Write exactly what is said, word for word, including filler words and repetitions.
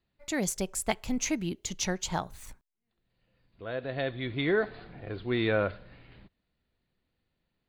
Characteristics that contribute to church health. Glad to have you here as we uh,